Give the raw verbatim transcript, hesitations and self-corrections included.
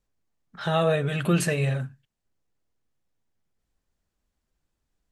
हाँ भाई बिल्कुल सही है।